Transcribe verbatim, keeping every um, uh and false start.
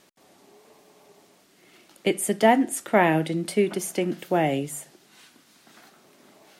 It's a dense crowd in two distinct ways.